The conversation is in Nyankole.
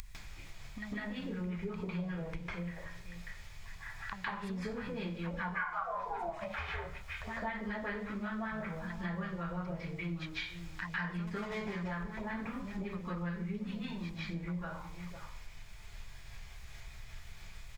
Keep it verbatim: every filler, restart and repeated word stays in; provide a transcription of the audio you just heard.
nari ebirungi by'okurenga ab'inzoka ebyo kandi n'abari kunywa amarwa nabo baba bari bingi ab'inzoka ebyo za mukwano n'ibikorwa bibi bingi bibaho